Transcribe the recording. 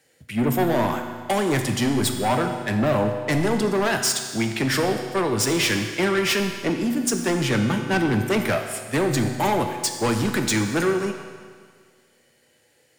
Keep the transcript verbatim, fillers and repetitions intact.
Beautiful lawn. All you have to do is water and mow, and they'll do the rest. Weed control, fertilization, aeration, and even some things you might not even think of. They'll do all of it, while you could do literally